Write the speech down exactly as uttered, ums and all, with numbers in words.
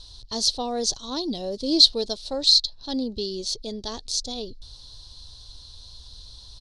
As far as I know, these were the first honeybees in that state.